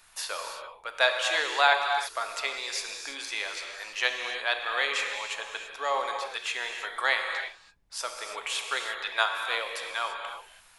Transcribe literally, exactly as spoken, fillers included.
So, but that cheer lacked the spontaneous enthusiasm and genuine admiration which had been thrown into the cheering for Grant, something which Springer did not fail to note.